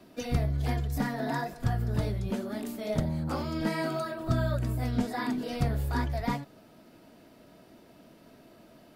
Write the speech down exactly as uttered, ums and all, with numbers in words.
Every time your life's perfect, leaving you in fear. Oh man, what a world of things out here. If I could act